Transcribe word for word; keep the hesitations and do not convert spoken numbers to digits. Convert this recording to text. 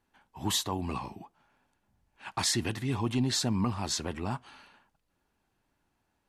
hustou mlhou. Asi ve dvě hodiny se mlha zvedla